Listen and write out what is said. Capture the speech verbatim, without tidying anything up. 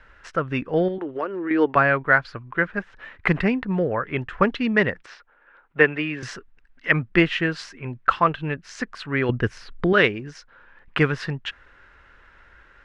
of the old one-reel biographs of Griffith contained more in twenty minutes than these ambitious, incontinent six-reel displays give us in